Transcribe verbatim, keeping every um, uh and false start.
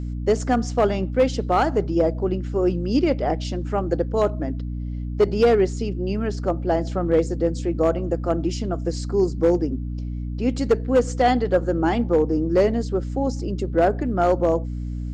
This comes following pressure by the D A calling for immediate action from the department. The D A received numerous complaints from residents regarding the condition of the school's building. Due to the poor standard of the main building, learners were forced into broken mobile